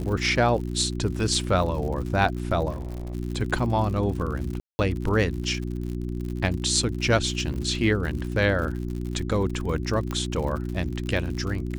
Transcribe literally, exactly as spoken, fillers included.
or shouts to this fellow or that fellow to come on over and play bridge, and suggestions here and there to go to a drugstore and get a drink.